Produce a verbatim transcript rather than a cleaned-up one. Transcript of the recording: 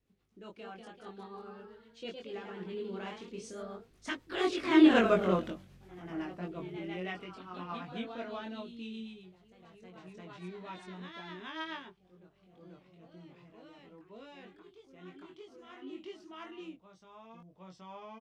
डोक्यावरचं कमळ, शेपटीला बांधलेली मोराची पिस, सगळं शिखायला गडबडलं होतं. पण आता गमलेला त्याची काही पर्वा नव्हती. त्याचा जीव वाचला होता ना. डोक्यातून बाहेर आल्याबरोबर त्याने काठीच मारली, काठीच मारली. कसा कसा